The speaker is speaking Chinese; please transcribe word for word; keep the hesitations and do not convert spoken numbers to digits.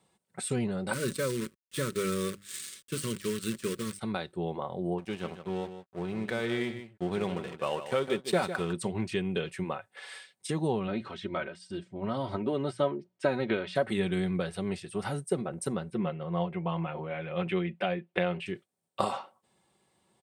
所以呢，它的价格价格呢，就从九十九到三百多嘛，我就想说，我应该不会那么雷吧，我挑一个价格中间的去买。结果我呢一口气买了四副，然后很多人都上在那个虾皮的留言板上面写说它是正版正版正版的，然后我就把它买回来了，然后就一带带上去啊，